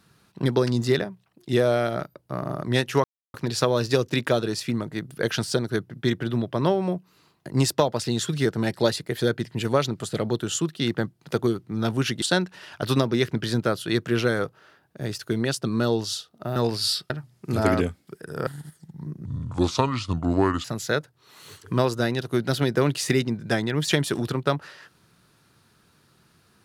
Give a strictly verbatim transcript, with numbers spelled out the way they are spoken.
У меня была неделя. Я, э, меня чувак нарисовал сделать три кадра из фильма, экшн-сцены, которые я перепридумал по-новому. Не спал последние сутки, это моя классика. Я всегда, перед этим важно, просто работаю сутки, и прям такой на выжиге сент, а тут надо ехать на презентацию. Я приезжаю, есть такое место, Мелз... Мелз... Это на, где? Э, в Лос-Анджелесе, на бульваре Сансет. Мелз Дайнер, такой, на самом деле, довольно-таки средний дайнер. Мы встречаемся утром там.